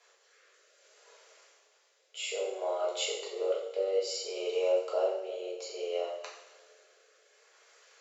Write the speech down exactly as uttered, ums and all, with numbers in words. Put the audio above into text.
чума, четвертая серия, комедия.